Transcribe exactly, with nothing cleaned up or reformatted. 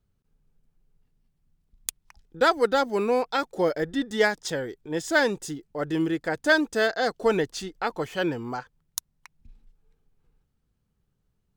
Dabo Dabo no akɔ adidi akyɛre ne santi ɔde mmirika tɛntɛ ɛkɔ n'akyi akɔhwɛ ne mma.